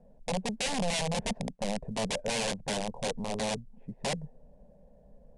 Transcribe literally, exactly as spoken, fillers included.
"It would be a magnificent thing to be the Earl of Dorincourt, my lord," she said.